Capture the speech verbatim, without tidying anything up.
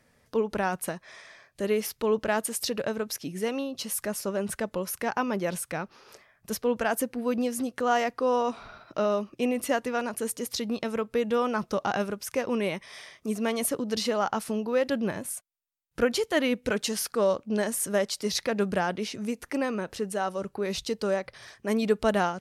Spolupráce. Tedy spolupráce středoevropských zemí, Česka, Slovenska, Polska a Maďarska. Ta spolupráce původně vznikla jako uh, iniciativa na cestě střední Evropy do NATO a Evropské unie. Nicméně se udržela a funguje dodnes. Proč je tedy pro Česko dnes vé čtyři dobrá, když vytkneme před závorku ještě to, jak na ní dopadá